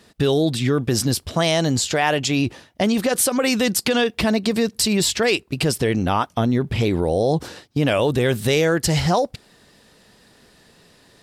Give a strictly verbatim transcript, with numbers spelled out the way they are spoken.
build your business plan and strategy. And you've got somebody that's going to kind of give it to you straight because they're not on your payroll. You know, they're there to help.